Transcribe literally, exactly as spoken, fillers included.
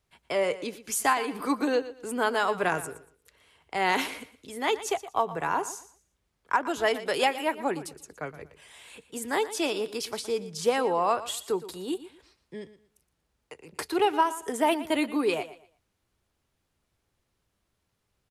e, i wpisali w Google znane obrazy. E, I znajdźcie obraz, albo rzeźbę, jak, jak wolicie, cokolwiek. I znajdźcie jakieś właśnie dzieło sztuki, m, które was zaintryguje.